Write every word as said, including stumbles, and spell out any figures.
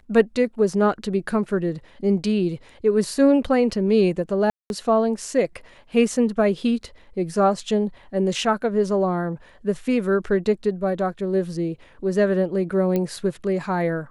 But Dick was not to be comforted. Indeed, it was soon plain to me that the lad was falling sick, hastened by heat, exhaustion, and the shock of his alarm. The fever predicted by Doctor Livesey was evidently growing swiftly higher.